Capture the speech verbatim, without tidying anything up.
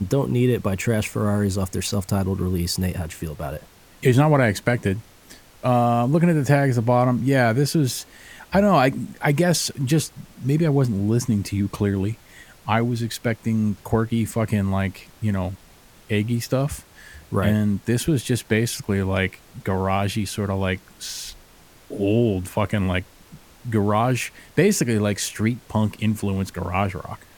Don't Need It by Trash Ferraris off their self-titled release. Nate, how'd you feel about it? It's not what I expected. Uh, looking at the tags at the bottom, yeah, this is, I don't know, I, I guess just maybe I wasn't listening to you clearly. I was expecting quirky fucking, like, you know, eggy stuff. Right. And this was just basically like garagey, sort of like old fucking like garage, basically like street punk influenced garage rock.